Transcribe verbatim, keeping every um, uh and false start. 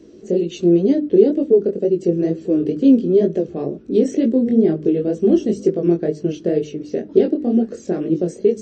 лично меня, то я бы в благотворительные фонды деньги не отдавала. Если бы у меня были возможности помогать нуждающимся, я бы помог сам непосредственно.